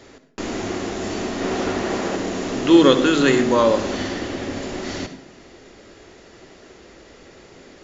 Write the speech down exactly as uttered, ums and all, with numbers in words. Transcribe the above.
дура ты заебала